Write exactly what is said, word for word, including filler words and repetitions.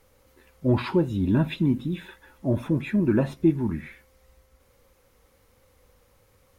On choisit l'infinitif en fonction de l'aspect voulu.